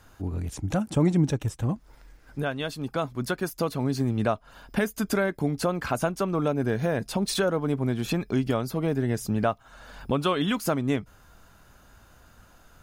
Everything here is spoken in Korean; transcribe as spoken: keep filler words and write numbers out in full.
보고 가겠습니다. 정의진 문자캐스터. 네, 안녕하십니까. 문자캐스터 정의진입니다. 패스트트랙 공천 가산점 논란에 대해 청취자 여러분이 보내주신 의견 소개해드리겠습니다. 먼저 일육삼이 님.